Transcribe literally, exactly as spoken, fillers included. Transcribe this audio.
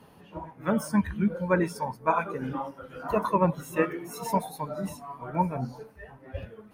vingt-cinq rue Convalescence Barakani, quatre-vingt-dix-sept, six cent soixante-dix, Ouangani